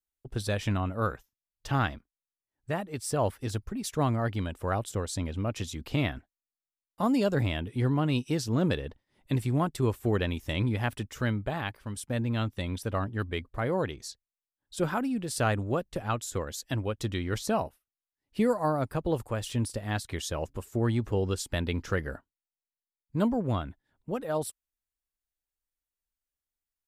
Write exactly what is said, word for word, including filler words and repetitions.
possession on Earth, time. That itself is a pretty strong argument for outsourcing as much as you can. On the other hand, your money is limited, and if you want to afford anything, you have to trim back from spending on things that aren't your big priorities. So how do you decide what to outsource and what to do yourself? Here are a couple of questions to ask yourself before you pull the spending trigger. Number one, what else